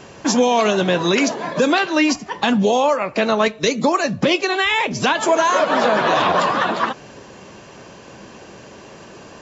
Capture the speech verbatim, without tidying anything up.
There's war in the Middle East. The Middle East and war are kind of like, they go to bacon and eggs. That's what happens out there.